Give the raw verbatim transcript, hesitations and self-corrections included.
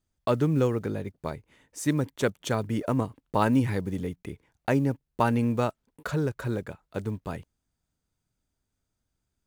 ꯑꯗꯨꯝ ꯂꯧꯔꯒ ꯂꯥꯏꯔꯤꯛ ꯄꯥꯏ ꯁꯤꯃ ꯆꯞ ꯆꯥꯕꯤ ꯑꯃ ꯄꯥꯅꯤ ꯍꯥꯏꯕꯗꯤ ꯂꯩꯇꯦ ꯑꯩꯅ ꯄꯥꯅꯤꯡꯕ ꯈꯜꯂ ꯈꯜꯂꯒ ꯑꯗꯨꯝ ꯄꯥꯏ꯫